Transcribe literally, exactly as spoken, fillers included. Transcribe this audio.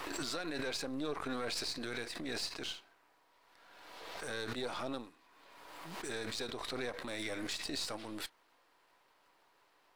zannedersem New York Üniversitesi'nde öğretim üyesidir. Ee, bir hanım e, bize doktora yapmaya gelmişti İstanbul